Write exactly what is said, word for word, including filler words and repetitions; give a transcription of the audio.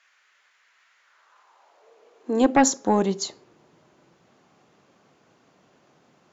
не поспорить